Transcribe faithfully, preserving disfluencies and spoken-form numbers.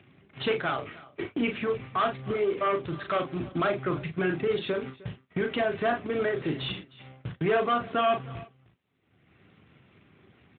check out. If you ask me how to sculpt micropigmentation, you can send me a message via WhatsApp